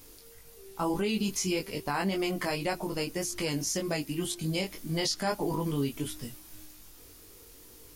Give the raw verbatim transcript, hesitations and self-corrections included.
Aurreiritziek eta han-hemenka irakur daitezkeen zenbait iruzkinek neskak urrundu dituzte.